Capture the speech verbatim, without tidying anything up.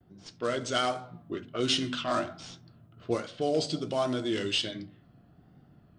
and spreads out with ocean currents before it falls to the bottom of the ocean